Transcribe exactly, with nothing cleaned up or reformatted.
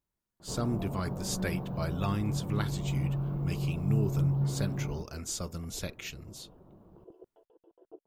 Some divide the state by lines of latitude, making northern, central and southern sections.